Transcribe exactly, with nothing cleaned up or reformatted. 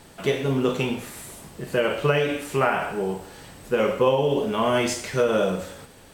Get them looking, if they're a plate, flat, or if they're a bowl, an eyes curve.